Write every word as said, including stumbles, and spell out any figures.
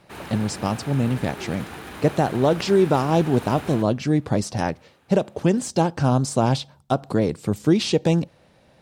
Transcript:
and responsible manufacturing. Get that luxury vibe without the luxury price tag. Hit up quince.com slash upgrade for free shipping